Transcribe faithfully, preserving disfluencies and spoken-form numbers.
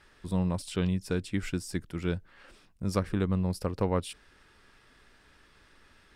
na strzelnicę ci wszyscy, którzy za chwilę będą startować